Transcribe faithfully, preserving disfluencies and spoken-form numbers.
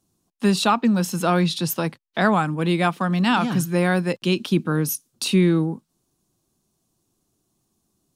The shopping list is always just like, Erewhon, what do you got for me now? Because yeah. they are the gatekeepers to